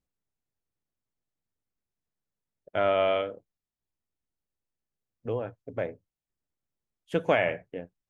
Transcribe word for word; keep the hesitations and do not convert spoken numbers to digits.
Ờ, đúng rồi, thứ bảy. Sức khỏe. Yeah.